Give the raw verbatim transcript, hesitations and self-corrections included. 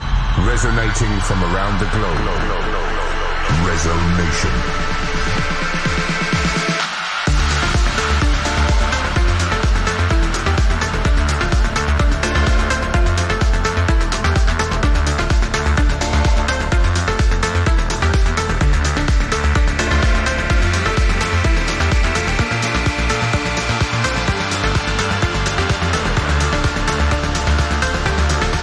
Resonating from around the globe. Resonation.